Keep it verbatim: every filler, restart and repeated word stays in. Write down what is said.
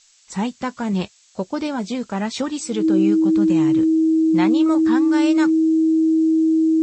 最高値、ここではじゅうから処理するということである。何も考えな。